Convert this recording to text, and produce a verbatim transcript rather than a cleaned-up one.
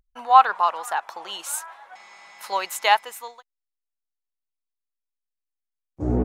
water bottles at police. Floyd's death is the